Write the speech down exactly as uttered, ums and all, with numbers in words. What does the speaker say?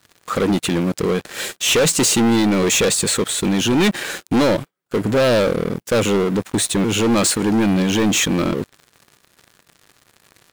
хранителем этого счастья семейного, счастья собственной жены. Но когда та же, допустим, жена, современная женщина